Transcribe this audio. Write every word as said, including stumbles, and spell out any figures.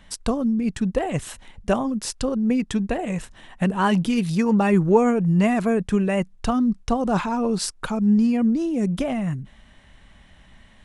Stone me to death, don't stone me to death, and I'll give you my word never to let Tom Totherhouse come near me again."